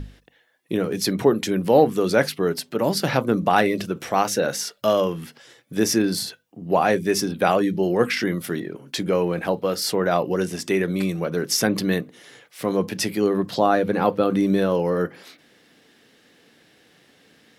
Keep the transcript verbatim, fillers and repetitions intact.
you know, it's important to involve those experts, but also have them buy into the process of this is why this is valuable work stream for you to go and help us sort out what does this data mean, whether it's sentiment from a particular reply of an outbound email or